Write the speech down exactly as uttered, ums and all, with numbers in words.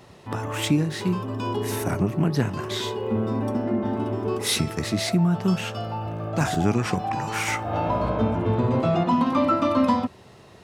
Παρουσίαση Θάνος Ματζάνας. Σύνθεση σήματος Τάσης Ρωσόπουλος.